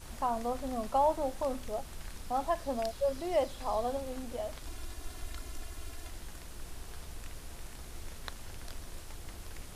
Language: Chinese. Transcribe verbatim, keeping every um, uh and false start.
放都是那种高度混合，然后它可能就略调了那么一点。